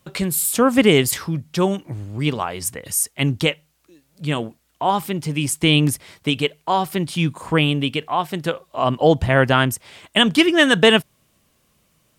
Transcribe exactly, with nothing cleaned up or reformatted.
Conservatives who don't realize this and get, you know, off into these things, they get off into Ukraine, they get off into um, old paradigms, and I'm giving them the benefit